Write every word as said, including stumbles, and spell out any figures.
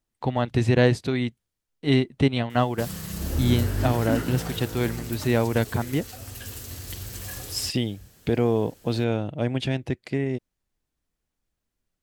como antes era esto y eh, tenía un aura y en- ahora la escucha todo el mundo, ese aura cambia. Sí, pero, o sea, hay mucha gente que